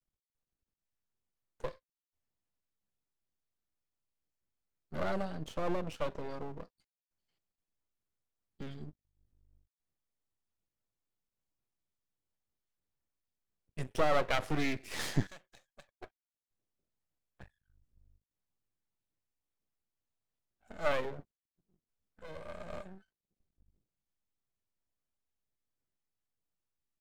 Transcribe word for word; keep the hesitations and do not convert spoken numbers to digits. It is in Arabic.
لا لا ان شاء الله مش هيطوروه بقى. مم. يطلع لك عفريت. ايوه. آه،